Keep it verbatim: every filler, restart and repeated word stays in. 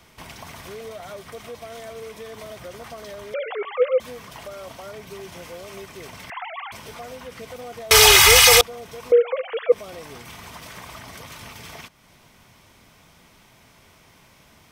આ ઉપરથી પાણી આવેલું છે, મારા ઘરમાં પાણી આવેલું પાણી જોયું છે તો નીચે એ પાણી જે ખેતરમાંથી આવેલું કેટલું પાણી છે.